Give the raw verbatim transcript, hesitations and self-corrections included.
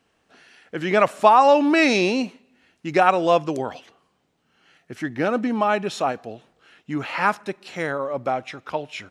If you're going to follow me, you got to love the world. If you're going to be my disciple, you have to care about your culture.